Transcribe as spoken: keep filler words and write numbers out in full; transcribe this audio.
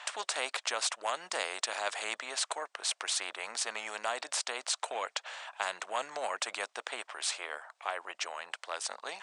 It will take just one day to have habeas corpus proceedings in a United States court, and one more to get the papers here, I rejoined pleasantly.